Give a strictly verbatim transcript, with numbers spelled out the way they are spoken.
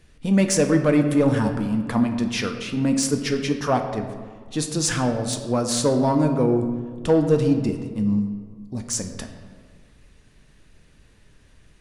He makes everybody feel happy in coming to church. He makes the church attractive, just as Howells was so long ago told that he did in Lexington.